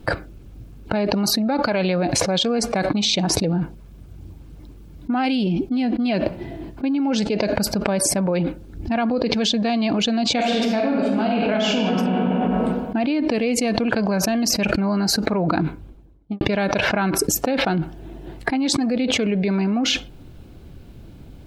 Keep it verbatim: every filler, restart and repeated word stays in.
Поэтому судьба королевы сложилась так несчастливо. «Мари, нет, нет, вы не можете так поступать с собой. Работать в ожидании уже начавшихся родов, Мари, прошу вас». Мария Терезия только глазами сверкнула на супруга. Император Франц Стефан, конечно, горячо любимый муж,